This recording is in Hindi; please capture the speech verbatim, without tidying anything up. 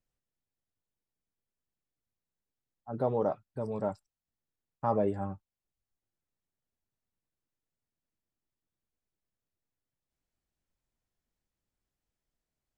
हाँ, गमोरा गमोरा। हाँ भाई हाँ।